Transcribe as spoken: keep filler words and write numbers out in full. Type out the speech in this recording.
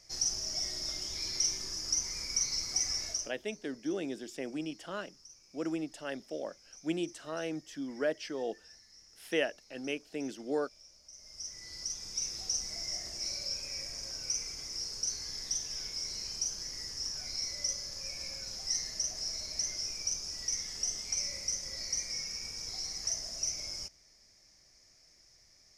What I think they're doing is they're saying we need time. What do we need time for? We need time to retrofit and make things work.